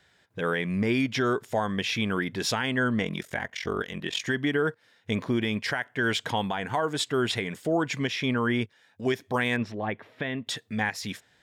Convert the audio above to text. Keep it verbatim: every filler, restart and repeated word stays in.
They're a major farm machinery designer, manufacturer, and distributor, including tractors, combine harvesters, hay and forage machinery, with brands like Fendt, Massey